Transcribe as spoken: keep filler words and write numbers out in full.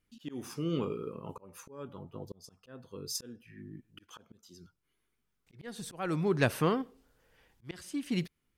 qui est au fond, euh, encore une fois, dans, dans, dans un cadre, celle du, du pragmatisme. Eh bien, ce sera le mot de la fin. Merci Philippe.